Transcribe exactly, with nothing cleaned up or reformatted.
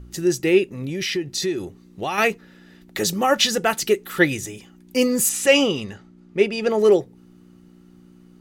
to this date, and you should too. Why? Because March is about to get crazy, insane, maybe even a little